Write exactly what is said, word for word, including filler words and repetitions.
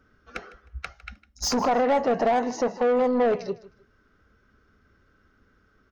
Su carrera teatral se fue viendo eclipsada.